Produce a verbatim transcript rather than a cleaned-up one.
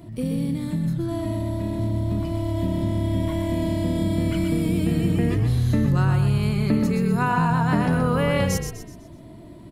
In a plane flying too high west.